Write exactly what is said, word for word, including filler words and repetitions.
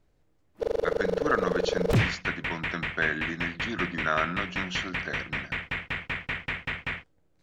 L'avventura novecentista di Bontempelli nel giro di un anno giunse al termine.